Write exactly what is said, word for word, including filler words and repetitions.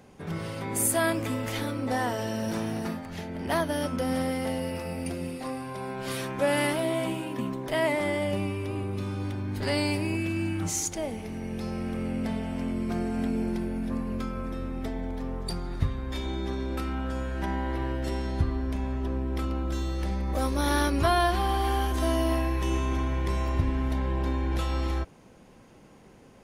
The sun can come back another day, rainy day, please stay. Well, my mother